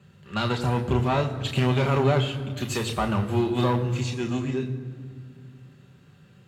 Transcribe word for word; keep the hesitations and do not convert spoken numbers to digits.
Nada estava provado, mas queriam agarrar o gajo. E tu disseste, pá, não, vou, vou dar o benefício da dúvida.